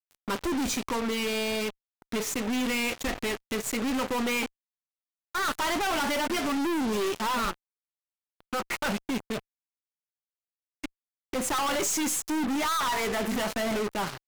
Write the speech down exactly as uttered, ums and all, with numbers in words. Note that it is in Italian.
Ma tu dici come perseguire, cioè per, perseguirlo come... Ah, fare proprio la terapia con lui! Ah, ho capito! Pensavo volessi studiare da terapeuta!